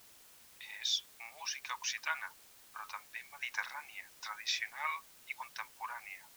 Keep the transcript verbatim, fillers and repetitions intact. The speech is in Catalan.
És música occitana, però també mediterrània, tradicional i contemporània.